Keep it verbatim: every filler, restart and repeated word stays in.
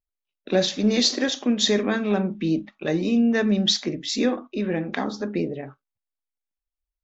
Les finestres conserven l'ampit, la llinda amb inscripció i brancals de pedra.